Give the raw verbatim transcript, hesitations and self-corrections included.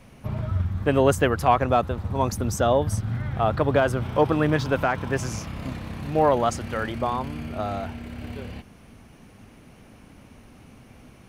than the list they were talking about them amongst themselves. Uh, a couple guys have openly mentioned the fact that this is more or less a dirty bomb. Uh,